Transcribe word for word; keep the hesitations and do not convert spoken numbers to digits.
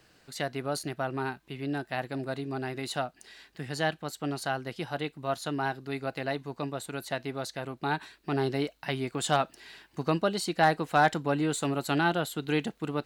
सुरक्षा दिवस नेपालमा विभिन्न कार्यक्रम गरी मनाइँदैछ। दुई हजार पचपन्न सालदेखि हरेक वर्ष माघ दुई गतेलाई भूकम्प सुरक्षा दिवसका रूपमा मनाइँदै आइएको छ। भूकम्पले सिकाएको पाठ बलियो संरचना र सुदृढ पूर्व